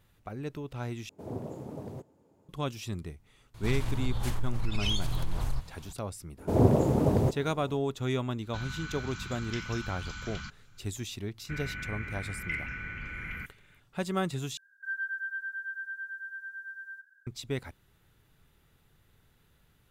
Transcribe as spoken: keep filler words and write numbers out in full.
빨래도 다 해주시 도와주시는데 왜 그리 불평불만이 많냐며 자주 싸웠습니다. 제가 봐도 저희 어머니가 헌신적으로 집안일을 거의 다 하셨고 재수씨를 친자식처럼 대하셨습니다. 하지만 재수씨 집에 가